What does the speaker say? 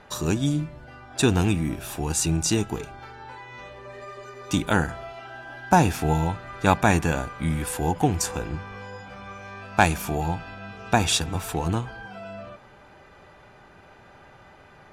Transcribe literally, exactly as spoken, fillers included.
合一，就能与佛心接轨。第二，拜佛要拜得与佛共存。拜佛，拜什么佛呢？